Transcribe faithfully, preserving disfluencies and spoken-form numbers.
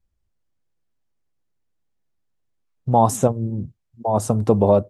मौसम मौसम तो बहुत